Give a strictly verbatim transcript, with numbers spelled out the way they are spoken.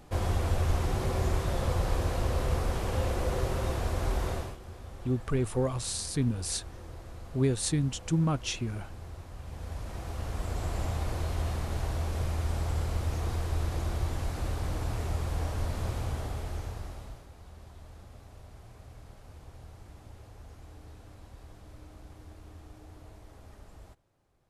You pray for us sinners. We have sinned too much here.